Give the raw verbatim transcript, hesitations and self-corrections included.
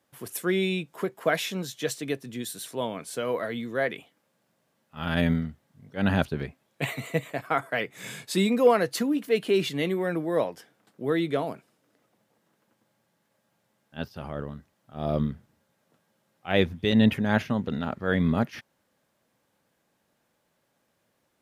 with three quick questions just to get the juices flowing. So are you ready? I'm going to have to be. All right. So you can go on a two-week vacation anywhere in the world. Where are you going? That's a hard one. Um, I've been international, but not very much.